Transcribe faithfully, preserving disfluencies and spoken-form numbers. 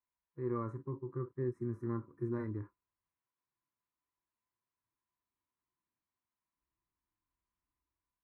pero hace poco creo que si no estoy mal, es la India.